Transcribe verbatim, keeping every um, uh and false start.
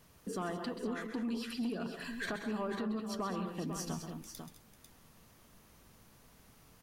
Seite ursprünglich vier, statt wie heute nur zwei Fenster.